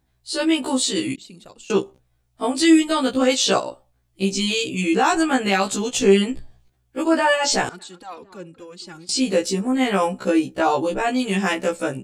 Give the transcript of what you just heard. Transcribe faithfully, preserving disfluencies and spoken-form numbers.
生命故事与性少数、同志运动的推手，以及与拉子们聊族群。如果大家想要知道更多详细的节目内容，可以到维班妮女孩的粉